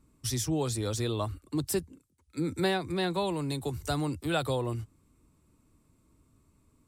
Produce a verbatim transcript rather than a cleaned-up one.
suosio silloin. Mutta sitten meidän, meidän koulun, niin kuin, tai mun yläkoulun